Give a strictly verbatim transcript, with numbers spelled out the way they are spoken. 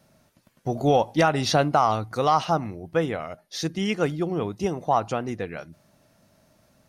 不过，亚历山大·格拉汉姆·贝尔是第一个拥有电话专利的人。